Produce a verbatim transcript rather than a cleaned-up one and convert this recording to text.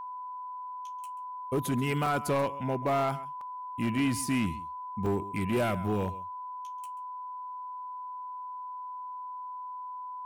Otu n'ime atọ mụbaa iri isii bụ iri abụọ.